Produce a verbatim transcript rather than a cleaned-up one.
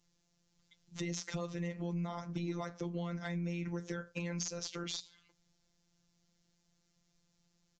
This covenant will not be like the one I made with their ancestors.